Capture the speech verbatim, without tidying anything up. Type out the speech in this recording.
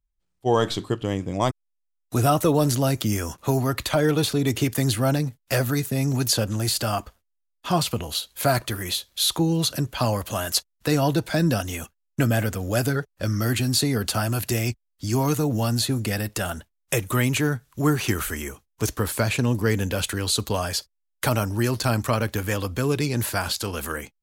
Forex or crypto or anything like that. Without the ones like you, who work tirelessly to keep things running, everything would suddenly stop. Hospitals, factories, schools, and power plants, they all depend on you. No matter the weather, emergency, or time of day, you're the ones who get it done. At Grainger, we're here for you with professional-grade industrial supplies. Count on real-time product availability and fast delivery.